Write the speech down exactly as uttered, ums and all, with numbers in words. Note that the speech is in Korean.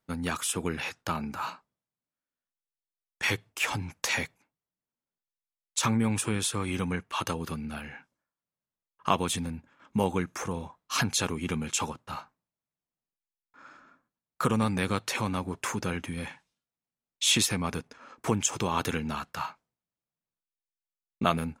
넌 약속을 했다 한다. 백현택. 장명소에서 이름을 받아오던 날 아버지는 먹을 풀어 한자로 이름을 적었다. 그러나 내가 태어나고 두 달 뒤에 시샘하듯 본초도 아들을 낳았다. 나는